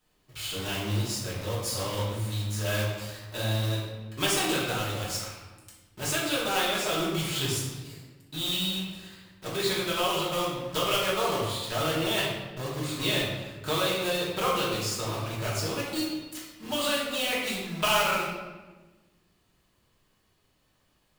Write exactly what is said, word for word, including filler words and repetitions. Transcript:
Przynajmniej z tego, co widzę. Messenger dla iOS-a. Messenger dla iOS-a lubi wszystkich. I to by się wydawało, że to dobra wiadomość, ale nie. Otóż nie. Kolejny problem jest z tą aplikacją. Taki może nie jakiś bar